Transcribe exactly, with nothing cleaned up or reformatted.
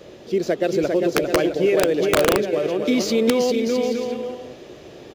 quiere sacarse la foto con cualquiera del escuadrón, y si no, y si no